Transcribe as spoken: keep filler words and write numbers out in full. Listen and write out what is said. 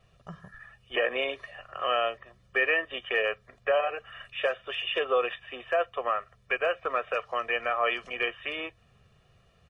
آها. یعنی برنجی که در شصت و شش هزار و سیصد تومان به دست مصرف کننده نهایی میرسید